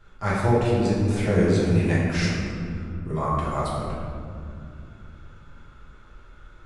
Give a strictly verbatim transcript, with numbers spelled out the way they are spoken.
"I thought he was in the throes of an election," remarked her husband.